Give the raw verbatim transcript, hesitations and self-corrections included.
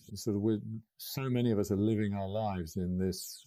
sort of we're, so many of us are living our lives in this